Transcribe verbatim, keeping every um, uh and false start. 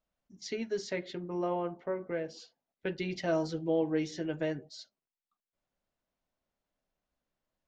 See the section below on progress for details of more recent events.